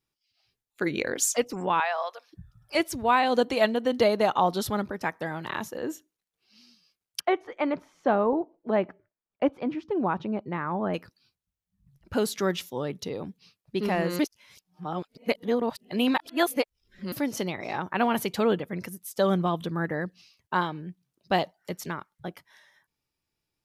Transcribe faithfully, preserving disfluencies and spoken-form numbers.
for years. It's wild. It's wild. At the end of the day, they all just want to protect their own asses. It's and it's so like it's interesting watching it now, like post George Floyd too, because mm-hmm. well, different scenario. I don't want to say totally different because it still involved a murder, um, but it's not like